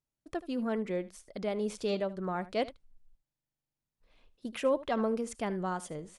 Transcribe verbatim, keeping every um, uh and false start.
a few hundreds at any state of the market. He groped among his canvases,